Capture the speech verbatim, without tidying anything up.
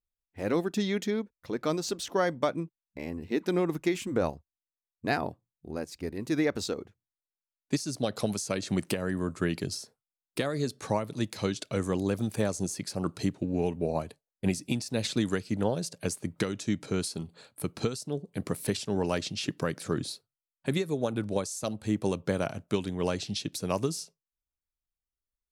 Head over to YouTube, click on the subscribe button, and hit the notification bell. Now, let's get into the episode. This is my conversation with Gary Rodriguez. Gary has privately coached over eleven thousand six hundred people worldwide and is internationally recognized as the go-to person for personal and professional relationship breakthroughs. Have you ever wondered why some people are better at building relationships than others?